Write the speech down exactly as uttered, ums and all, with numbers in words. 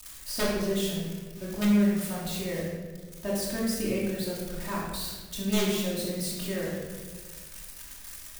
Supposition, the glimmering frontier, that skirts the acres of perhaps, to me shows insecure.